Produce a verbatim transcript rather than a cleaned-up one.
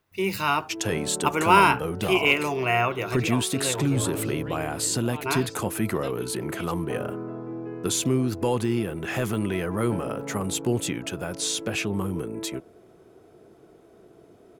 พี่ครับ Taste เอา of เป็นว่า Colombo พี่เอ Dark, ลงแล้วเดี๋ยวให้พี่ออก produced ขึ้นเลยวันนี้ exclusively by our selected coffee growers in Colombia. The smooth body and heavenly aroma transport you to that special moment you